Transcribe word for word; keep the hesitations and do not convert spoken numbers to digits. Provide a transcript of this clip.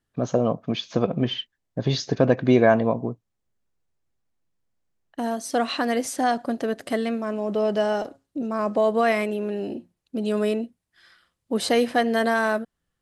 مثلا مش استف- مش مفيش استفادة كبيرة يعني موجود. آه، الصراحة أنا لسه كنت بتكلم عن الموضوع ده مع بابا يعني من من يومين، وشايفة إن أنا